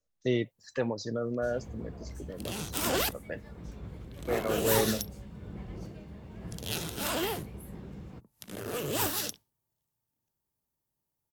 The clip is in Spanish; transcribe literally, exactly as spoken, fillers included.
Sí, pues te emocionas más, te metes como más en el papel. Pero bueno.